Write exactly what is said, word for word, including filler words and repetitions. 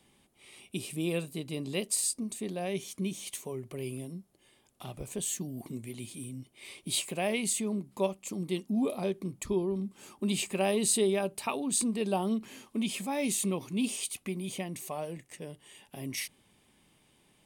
Ich werde den letzten vielleicht nicht vollbringen, aber versuchen will ich ihn. Ich kreise um Gott, um den uralten Turm, und ich kreise Jahrtausende lang, und ich weiß noch nicht, bin ich ein Falke, ein Sch